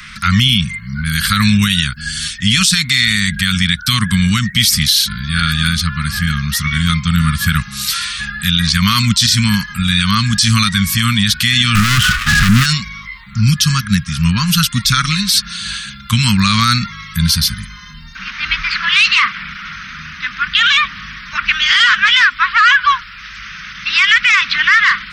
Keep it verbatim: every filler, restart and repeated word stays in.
A mí me dejaron huella. Y yo sé que, que al director, como buen Piscis, ya, ya desaparecido, nuestro querido Antonio Mercero, eh, les llamaba muchísimo, le llamaba muchísimo la atención, y es que ellos dos tenían mucho magnetismo. Vamos a escucharles cómo hablaban en esa serie. ¿Qué te metes con ella? ¿Por qué me? Porque me da la gana, ¿pasa algo? Ella no te ha hecho nada.